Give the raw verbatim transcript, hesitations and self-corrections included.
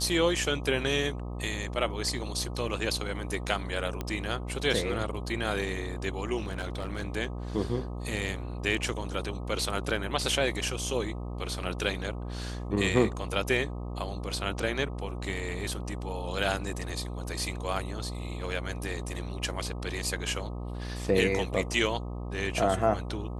Sí, hoy yo entrené, eh, pará, porque sí, como si todos los días obviamente cambia la rutina. Yo estoy haciendo Sí. una rutina de, de volumen actualmente. Ujú, Eh, de hecho, contraté un personal trainer. Más allá de que yo soy personal trainer, eh, ujú. contraté a un personal trainer porque es un tipo grande, tiene cincuenta y cinco años y obviamente tiene mucha más experiencia que yo. Él Sí, top. compitió, de hecho, en su Ajá. juventud.